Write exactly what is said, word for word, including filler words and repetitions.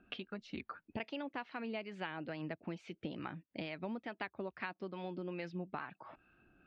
aqui contigo. Para quem não está familiarizado ainda com esse tema, é, vamos tentar colocar todo mundo no mesmo barco.